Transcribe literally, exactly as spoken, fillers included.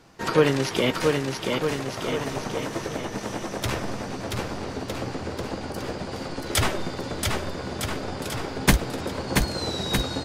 Quit in this game, quit in this game, quit in this game, in this game, in this game.